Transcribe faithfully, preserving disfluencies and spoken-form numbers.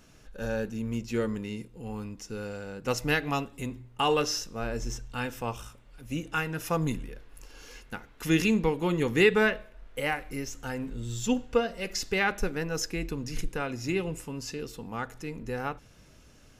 äh, die Meet Germany. Und äh, das merkt man in alles, weil es ist einfach wie eine Familie. Na, Quirin Borgonio-Weber, er ist ein super Experte, wenn es geht um Digitalisierung von Sales und Marketing. Der hat